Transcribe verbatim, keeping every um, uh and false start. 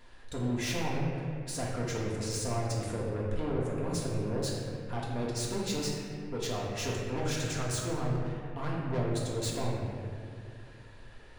W. Shaw, Secretary of the Society for the Repeal of the Blasphemy Laws, had made speeches, which I should blush to transcribe, and rose to respond.